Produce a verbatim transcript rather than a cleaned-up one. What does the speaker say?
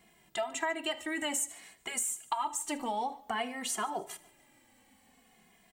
Don't try to get through this, this obstacle by yourself.